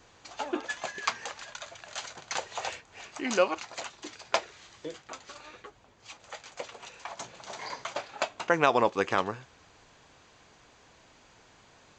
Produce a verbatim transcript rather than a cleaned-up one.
You love it. Yeah. Bring that one up to the camera.